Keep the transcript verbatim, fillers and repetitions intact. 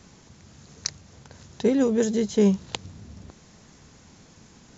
ты любишь детей